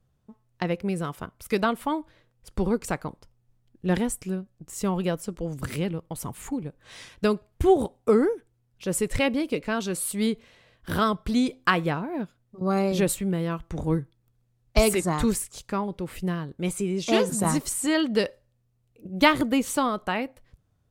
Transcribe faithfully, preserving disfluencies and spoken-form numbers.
avec mes enfants. Parce que dans le fond, c'est pour eux que ça compte. Le reste, là, si on regarde ça pour vrai, là, on s'en fout, là. Donc, pour eux, je sais très bien que quand je suis remplie ailleurs, ouais. je suis meilleure pour eux. Exact. C'est tout ce qui compte au final. Mais c'est juste exact. difficile de garder ça en tête